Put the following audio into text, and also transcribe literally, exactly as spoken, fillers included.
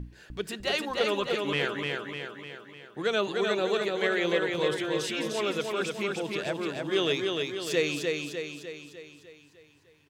But today, but today we're going to look at Mary. Mary. Mary. We're going to we're going to look at Mary a little closer. And she's one of the first people to ever really say